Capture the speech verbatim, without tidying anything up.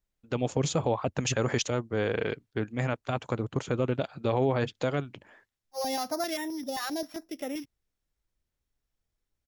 قدامه فرصة، هو حتى مش هيروح يشتغل ب- بالمهنة بتاعته كدكتور صيدلي، لا ده هو هيشتغل. هو يعتبر يعني ده عمل شيفت كارير.